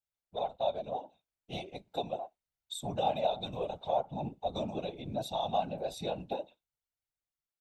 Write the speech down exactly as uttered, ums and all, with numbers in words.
වාර්තා වෙනවා. ඒ එක්කම සූඩානයේ අගනුවර කාටුම් අගනුවර ඉන්න සාමාන්‍ය වැසියන්ට